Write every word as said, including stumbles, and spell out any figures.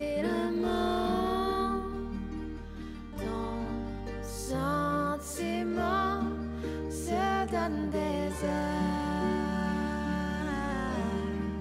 Et le monde, ton sentiment se donne des heures.